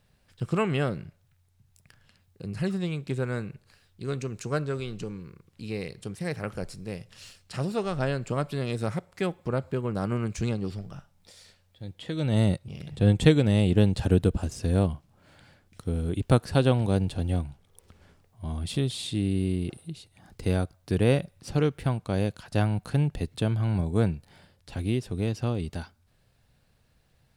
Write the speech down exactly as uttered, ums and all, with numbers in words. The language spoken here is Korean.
자, 그러면 한희 선생님께서는 이건 좀 주관적인 좀 이게 좀 생각이 다를 것 같은데 자소서가 과연 종합전형에서 합격 불합격을 나누는 중요한 요소인가? 저는 최근에 예. 저는 최근에 이런 자료도 봤어요. 그 입학사정관 전형 어, 실시 대학들의 서류 평가의 가장 큰 배점 항목은 자기소개서이다.